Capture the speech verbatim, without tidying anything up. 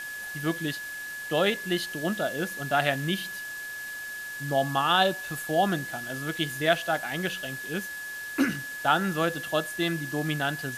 die wirklich deutlich drunter ist und daher nicht normal performen kann, also wirklich sehr stark eingeschränkt ist, dann sollte trotzdem die dominante